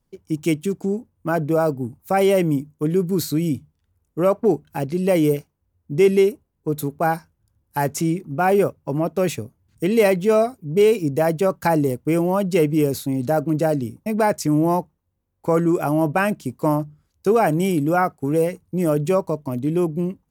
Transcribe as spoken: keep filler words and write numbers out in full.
Ikechukwu Maduagwu, Fáyẹ̀mí Olúbùsúyì rọ́pò Adélẹ́yẹ, Délé Òtúpá àti Báyọ̀ Ọmọ́tòṣọ́. Ilé-ẹjọ́ gbé ìdájọ́ kalẹ̀ pé wọ́n jẹ̀bi ẹ̀sùn ìdigunjalè nígbà tí wọ́n kọlu àwọn báǹkì kan tó wà ní ìlú Àkúrẹ́ ní ọjọ́ kọkàndínlógún